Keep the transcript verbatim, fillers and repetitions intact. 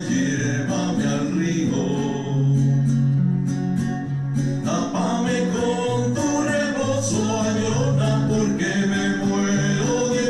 Llévame al río, tápame con tu rebozo, Ayona, porque me muero de